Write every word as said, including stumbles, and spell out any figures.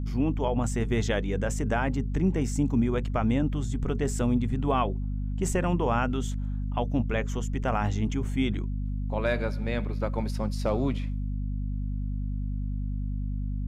junto a uma cervejaria da cidade, trinta e cinco mil equipamentos de proteção individual, que serão doados ao Complexo Hospitalar Gentil Filho. Colegas membros da Comissão de Saúde,